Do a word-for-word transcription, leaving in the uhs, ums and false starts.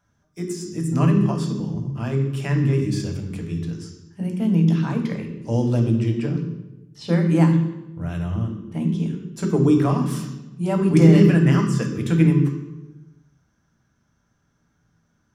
It's it's not impossible. I can get you seven Cavitas. I think I need to hydrate. All lemon ginger? Sure, yeah. Right on. Thank you. Took a week off. Yeah, we, we did. We didn't even announce it. We took an imp-